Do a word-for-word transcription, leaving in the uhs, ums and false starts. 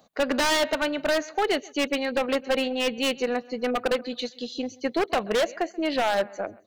Когда этого не происходит, степень удовлетворения деятельностью демократических институтов резко снижается.